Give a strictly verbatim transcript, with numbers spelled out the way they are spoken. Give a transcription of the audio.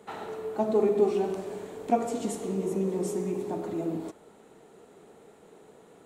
который тоже практически не изменился вид на крем.